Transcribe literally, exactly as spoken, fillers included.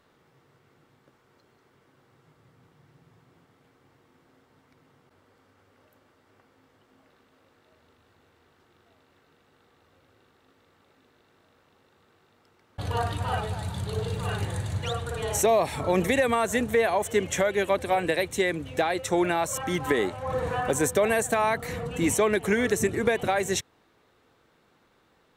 So, und wieder mal sind wir auf dem Turkey-Rod Run, direkt hier im Daytona Speedway. Es ist Donnerstag, die Sonne glüht, es sind über dreißig